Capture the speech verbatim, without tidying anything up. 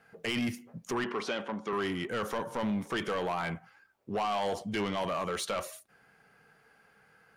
eighty-three percent from three or from, from free throw line while doing all the other stuff.